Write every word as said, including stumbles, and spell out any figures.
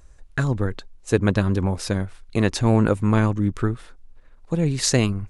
"Albert," said Madame de Morcerf, in a tone of mild reproof, "what are you saying?